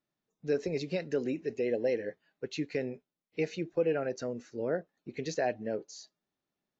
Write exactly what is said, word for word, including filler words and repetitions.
the thing is you can't delete the data later, but you can, if you put it on its own floor, you can just add notes.